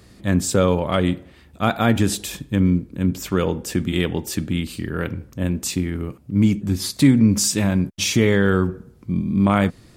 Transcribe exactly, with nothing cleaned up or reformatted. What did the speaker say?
And so I I, I just am, am thrilled to be able to be here and, and to meet the students and share my